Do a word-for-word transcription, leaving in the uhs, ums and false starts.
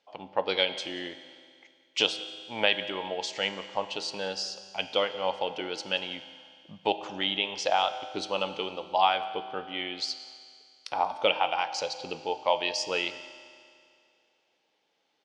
I'm probably going to just maybe do a more stream of consciousness. I don't know if I'll do as many book readings out, because when I'm doing the live book reviews, uh, I've got to have access to the book, obviously.